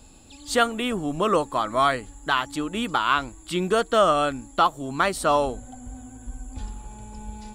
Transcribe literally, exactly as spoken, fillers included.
Xem đi hú mơ lộ còn vòi, đã chịu đi bảng, chính cơ tờn, tóc hú mai sầu.